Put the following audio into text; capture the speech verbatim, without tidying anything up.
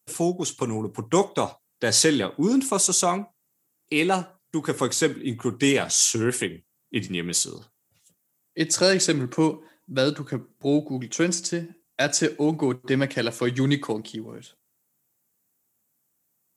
fokus på nogle produkter, der sælger uden for sæson, eller du kan for eksempel inkludere surfing i din hjemmeside. Et tredje eksempel på, hvad du kan bruge Google Trends til, er til at undgå det, man kalder for unicorn keyword.